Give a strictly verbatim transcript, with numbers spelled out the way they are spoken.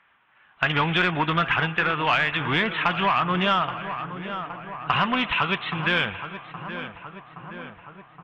아니 명절에 못 오면 다른 때라도 와야지 왜 자주 안 오냐? 아무리 다그친들